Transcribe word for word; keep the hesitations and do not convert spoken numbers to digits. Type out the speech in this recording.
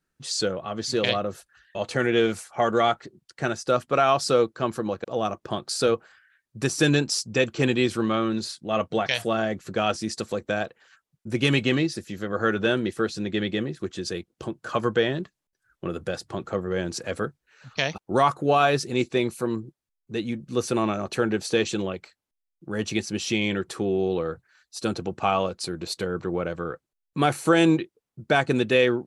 So obviously okay. a lot of alternative hard rock kind of stuff, but I also come from like a lot of punks. So Descendants, Dead Kennedys, Ramones, a lot of Black okay. Flag, Fugazi, stuff like that. The Gimme Gimmes, if you've ever heard of them, Me First and the Gimme Gimmes, which is a punk cover band, one of the best punk cover bands ever. Okay. Rock wise, anything from that you listen on an alternative station like Rage Against the Machine or Tool or Stone Temple Pilots or Disturbed or whatever. My friend back in the day